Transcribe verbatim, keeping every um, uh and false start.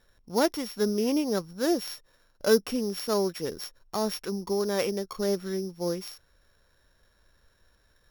"What is the meaning of this, O king's soldiers?" asked Umgona in a quavering voice.